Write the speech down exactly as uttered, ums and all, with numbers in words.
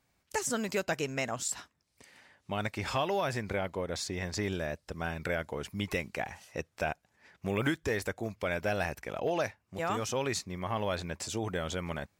tässä on nyt jotakin menossa. Mä ainakin haluaisin reagoida siihen silleen, että mä en reagoisi mitenkään. Että mulla nyt ei sitä kumppania tällä hetkellä ole, mutta Joo. jos olisi, niin mä haluaisin, että se suhde on semmoinen, että